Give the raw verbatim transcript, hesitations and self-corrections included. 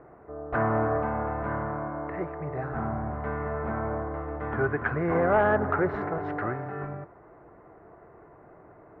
Take me down to the clear and crystal stream.